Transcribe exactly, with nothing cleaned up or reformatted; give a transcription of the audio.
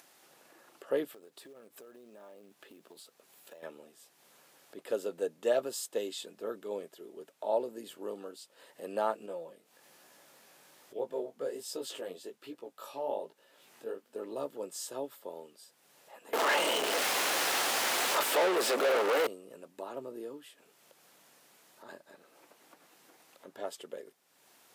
Pray for the two hundred thirty-nine people's families because of the devastation they're going through with all of these rumors and not knowing. Well, but, but it's so strange that people called their, their loved ones' cell phones and they rang. My phone isn't going to ring in the bottom of the ocean. I, I don't know. I'm Pastor Bailey.